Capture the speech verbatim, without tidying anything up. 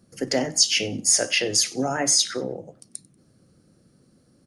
the dance tunes such as Rye Straw.